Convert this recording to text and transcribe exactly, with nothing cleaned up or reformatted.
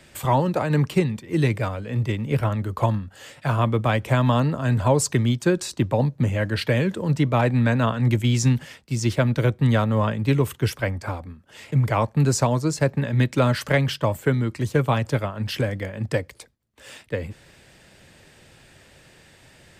Frau und einem Kind illegal in den Iran gekommen. Er habe bei Kerman ein Haus gemietet, die Bomben hergestellt und die beiden Männer angewiesen, die sich am dritten Januar in die Luft gesprengt haben. Im Garten des Hauses hätten Ermittler Sprengstoff für mögliche weitere Anschläge entdeckt. Der